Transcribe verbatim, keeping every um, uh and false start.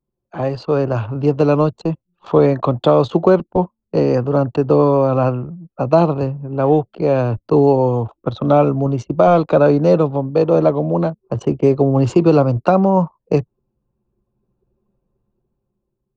A eso de las diez de la noche fue encontrado su cuerpo. Eh, durante toda la, la tarde en la búsqueda estuvo personal municipal, carabineros, bomberos de la comuna. Así que como municipio lamentamos